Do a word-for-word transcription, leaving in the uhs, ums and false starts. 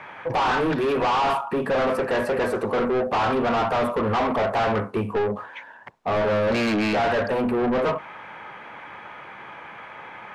पानी भी वाष्पीकरण से कैसे कैसे तो करके वो पानी बनाता है, उसको नम करता है मिट्टी को, और क्या कहते हैं कि वो मतलब